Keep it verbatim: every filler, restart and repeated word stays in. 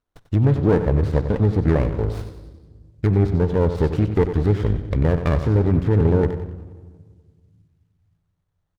You must work on the separateness of your ankles. Your knees must also keep their position and not oscillate internally or